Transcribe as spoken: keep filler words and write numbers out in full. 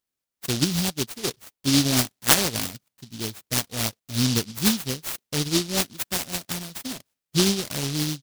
So we have the choice. Do we want our life to be a spotlight aimed at Jesus, or do we want the spotlight on ourselves? Who are we